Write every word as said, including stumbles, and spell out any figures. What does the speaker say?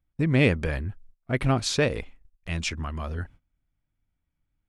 "They may have been. I cannot say," answered my mother.